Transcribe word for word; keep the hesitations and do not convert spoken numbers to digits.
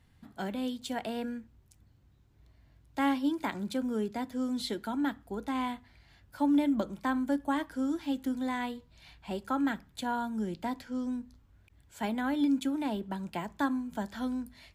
ở đây cho em. Ta hiến tặng cho người ta thương sự có mặt của ta, không nên bận tâm với quá khứ hay tương lai, hãy có mặt cho người ta thương. Phải nói linh chú này bằng cả tâm và thân